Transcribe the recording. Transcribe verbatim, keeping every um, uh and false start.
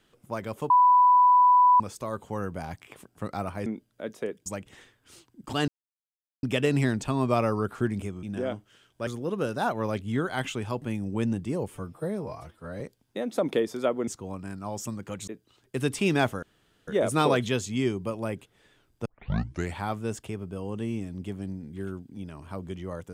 like a football the star quarterback from out of high school. I'd say it's like, Glenn, get in here and tell him about our recruiting capability. You know, yeah. like there's a little bit of that where like you're actually helping win the deal for Greylock, right? Yeah, in some cases, I wouldn't school, and then all of a sudden the coaches. It, it's a team effort. Yeah, it's not like just you, but like the, they have this capability, and given your, you know, how good you are at this.